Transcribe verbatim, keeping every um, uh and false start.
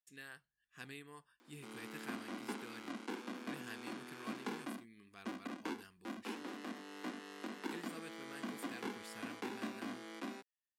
نه همه ما یه حکایت غم‌انگیز داریم. ولی همه ما که راه نمی‌افتیم برابر آدم بکشیم. الیزابت به من گفت در پشت سرم ببندم